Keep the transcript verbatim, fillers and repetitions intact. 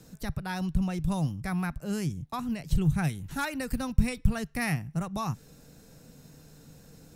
จับดามทำไมพงกำมับเอ้ยอ๋อเนี่ยฉลุให้ให้ในขนมเพจเพลย์แก่ระบอบ